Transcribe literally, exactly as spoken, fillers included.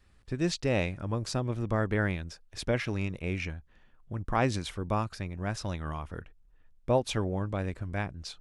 To this day, among some of the barbarians, especially in Asia, when prizes for boxing and wrestling are offered, belts are worn by the combatants.